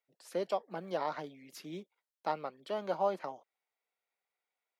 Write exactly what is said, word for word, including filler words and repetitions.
寫作文也係如此，但文章嘅開頭